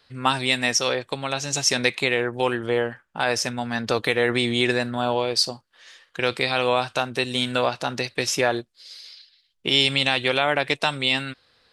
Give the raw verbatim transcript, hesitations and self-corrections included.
Más bien eso, es como la sensación de querer volver a ese momento, querer vivir de nuevo eso. Creo que es algo bastante lindo, bastante especial. Y mira, yo la verdad que también